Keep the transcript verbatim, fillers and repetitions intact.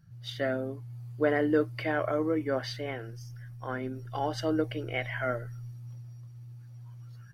So, when I look out over your sands, I'm also looking at her.